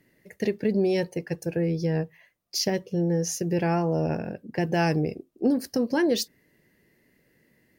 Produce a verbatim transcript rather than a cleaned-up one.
некоторые предметы, которые я тщательно собирала годами. Ну, в том плане, что